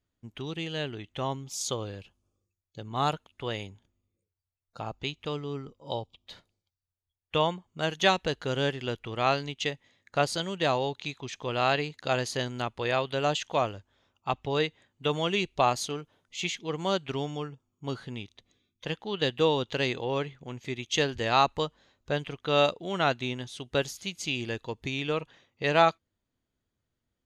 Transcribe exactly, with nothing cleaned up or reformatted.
Aventurile lui Tom Sawyer de Mark Twain. Capitolul opt. Tom mergea pe cărări lăturalnice ca să nu dea ochii cu școlarii care se înapoiau de la școală. Apoi domoli pasul și-și urmă drumul mâhnit. Trecu de două-trei ori un firicel de apă, pentru că una din superstițiile copiilor era